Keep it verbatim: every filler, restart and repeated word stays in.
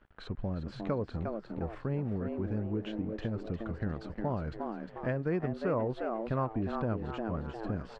supply the skeleton, or framework within which the test of coherence applies, and they themselves cannot be established by this test.